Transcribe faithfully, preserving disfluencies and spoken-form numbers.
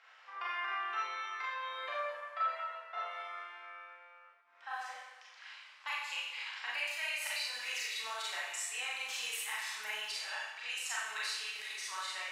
Perfect. Thank you. I'm going to play a section of the piece which modulates. The only key is F major. Please tell me which key the piece modulates.